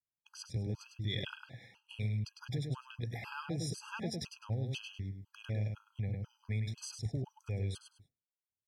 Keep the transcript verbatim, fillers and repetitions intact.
So let's yeah. And just as as technology, uh, you know, means support those